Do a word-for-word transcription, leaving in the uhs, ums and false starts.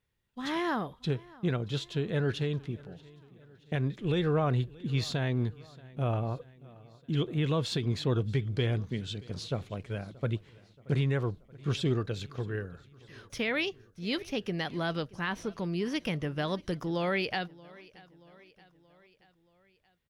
Wow. To, you know, just to entertain people. And later on, he, he sang, uh, he, he loved singing sort of big band music and stuff like that, but he, but he never pursued it as a career. Terry, you've taken that love of classical music and developed the glory of